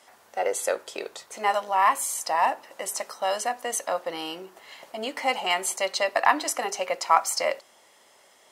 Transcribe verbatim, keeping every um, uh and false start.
That is so cute. So now the last step is to close up this opening, and you could hand stitch it, but I'm just going to take a top stitch.